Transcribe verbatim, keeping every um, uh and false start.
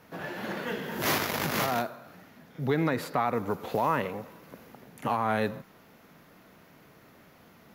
uh, when they started replying, I